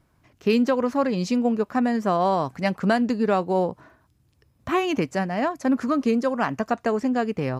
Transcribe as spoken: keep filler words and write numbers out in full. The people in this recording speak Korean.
개인적으로 서로 인신공격하면서 그냥 그만두기로 하고 파행이 됐잖아요. 저는 그건 개인적으로 안타깝다고 생각이 돼요.